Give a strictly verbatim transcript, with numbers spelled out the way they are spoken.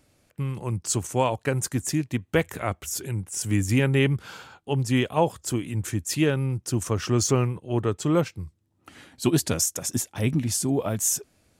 und zuvor auch ganz gezielt die Backups ins Visier nehmen, um sie auch zu infizieren, zu verschlüsseln oder zu löschen. So ist das. Das ist eigentlich so, als